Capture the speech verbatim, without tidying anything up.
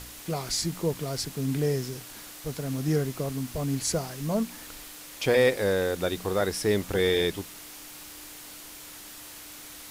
classico, classico inglese, potremmo dire, ricorda un po' Neil Simon. C'è eh, da ricordare sempre tutto